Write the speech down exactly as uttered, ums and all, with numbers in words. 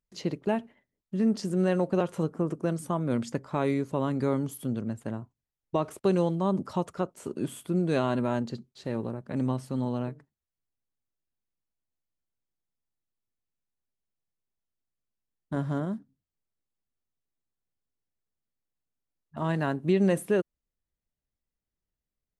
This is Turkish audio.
içeriklerin çizimlerine o kadar takıldıklarını sanmıyorum. İşte Kayu'yu falan görmüşsündür mesela. Bugs Bunny ondan kat kat üstündü yani bence şey olarak, animasyon olarak. Hı hı. Aynen bir nesle